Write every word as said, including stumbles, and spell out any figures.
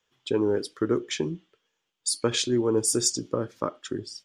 generates production, especially when assisted by factories.